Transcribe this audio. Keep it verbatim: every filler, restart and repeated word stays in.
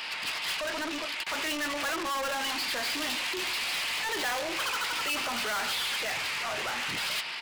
Pag, pag tinignan mo pa lang, mawawala na yung stress mo eh. Ano daw? Save kang brush. Yes. O, diba?